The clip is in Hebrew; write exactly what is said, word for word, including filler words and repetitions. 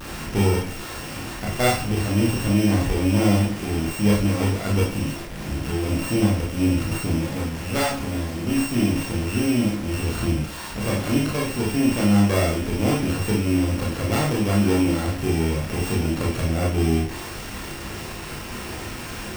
הפך בחמש השנים האחרונות שיח מאוד עדתי. והנושאים העדתיים נכנסו מאוד חזק, מהאנגליסטים, סמלים, מזרחים. אבל אני כבר שלושים שנה בעיתונות, נכנסה בעניין כלכלה, וגם לא מעט הפרופסור בכלכלה